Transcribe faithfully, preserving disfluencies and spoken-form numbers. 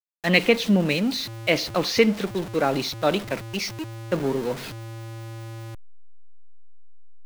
En aquests moments és el Centre Cultural Històric Artístic de Burgos.